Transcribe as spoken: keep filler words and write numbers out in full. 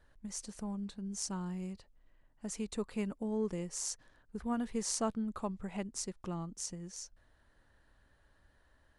Mister Thornton sighed, as he took in all this with one of his sudden comprehensive glances.